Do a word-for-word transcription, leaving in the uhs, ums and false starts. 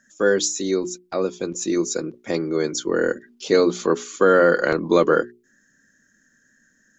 Fur seals, elephant seals and penguins were killed for fur and blubber.